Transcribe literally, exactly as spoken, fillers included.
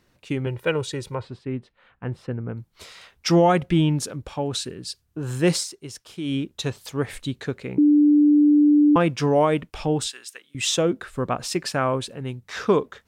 cumin, fennel seeds, mustard seeds, and cinnamon. Dried beans and pulses. This is key to thrifty cooking. Buy dried pulses that you soak for about six hours and then cook